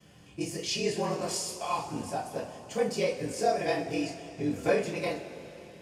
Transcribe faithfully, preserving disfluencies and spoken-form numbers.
is that she is one of the Spartans. That's the twenty-eight Conservative M Ps who voted against